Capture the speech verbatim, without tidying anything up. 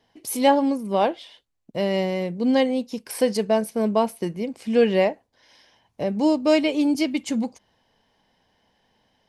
Silahımız var. Ee, bunların iki kısaca ben sana bahsedeyim. Flore. Ee, bu böyle ince bir çubuk.